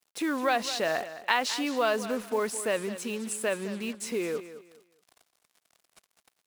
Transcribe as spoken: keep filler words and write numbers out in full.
to Russia as she was before seventeen seventy-two.